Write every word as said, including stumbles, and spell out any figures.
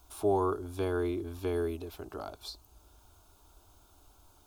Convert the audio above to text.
four very, very different drives.